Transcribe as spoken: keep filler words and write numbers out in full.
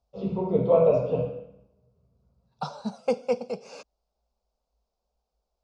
qu'il faut que toi t'aspires.